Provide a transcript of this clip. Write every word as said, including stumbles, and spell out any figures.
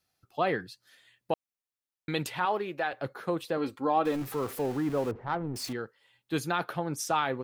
players. But the mentality that a coach that was brought in for a full rebuild is having this year does not coincide with